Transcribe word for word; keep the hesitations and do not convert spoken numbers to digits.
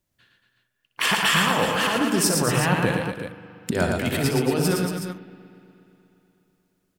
How? How did this ever happen? Yeah, because it wasn't